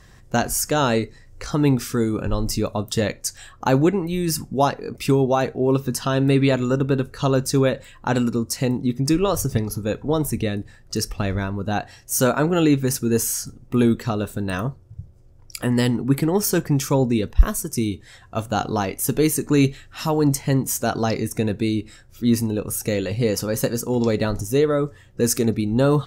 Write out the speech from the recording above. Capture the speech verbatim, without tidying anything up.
that sky coming through and onto your object. I wouldn't use white, pure white all of the time. Maybe add a little bit of color to it, add a little tint. You can do lots of things with it. But once again, just play around with that. So I'm going to leave this with this blue color for now. And then we can also control the opacity of that light. So basically how intense that light is going to be using the little scaler here. So if I set this all the way down to zero, there's going to be no